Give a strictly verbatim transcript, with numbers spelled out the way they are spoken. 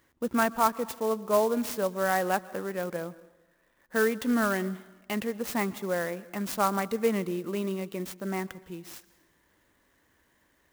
With my pockets full of gold and silver, I left the ridotto, hurried to Murin, entered the sanctuary, and saw my divinity leaning against the mantelpiece.